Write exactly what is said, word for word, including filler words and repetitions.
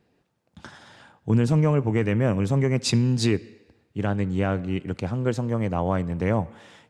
오늘 성경을 보게 되면 오늘 성경에 짐짓이라는 이야기 이렇게 한글 성경에 나와 있는데요.